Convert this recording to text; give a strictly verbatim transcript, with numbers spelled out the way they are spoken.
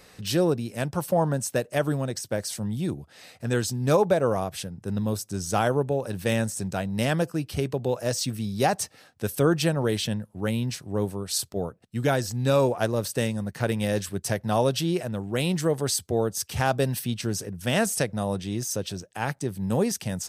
agility, and performance that everyone expects from you. And there's no better option than the most desirable, advanced, and dynamically capable S U V yet, the third generation Range Rover Sport. You guys know I love staying on the cutting edge with technology, and the Range Rover Sport's cabin features advanced technologies such as active noise cancellation